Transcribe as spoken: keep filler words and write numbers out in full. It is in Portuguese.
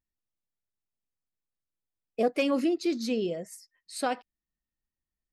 Eu tenho vinte dias, só que